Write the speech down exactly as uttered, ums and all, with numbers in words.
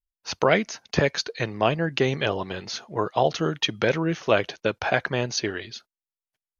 Sprites, text, and minor game elements were altered to better reflect the "Pac-Man" series.